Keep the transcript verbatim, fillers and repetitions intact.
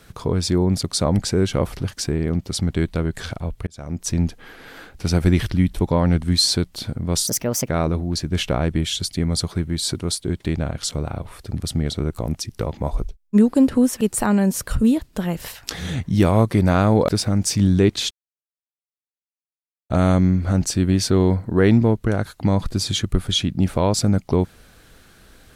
Kohäsion so gesamtgesellschaftlich gesehen und dass wir dort auch wirklich auch präsent sind. Dass auch vielleicht Leute, die gar nicht wissen, was das grosse Galenhaus in der Steib ist, dass die immer so ein bisschen wissen, was dort eigentlich so läuft und was wir so den ganzen Tag machen. Im Jugendhaus gibt es auch noch ein Queer-Treff. Ja, genau. Das haben sie letztes ähm, haben sie wie so Rainbow-Projekt gemacht. Das ist über verschiedene Phasen gelaufen.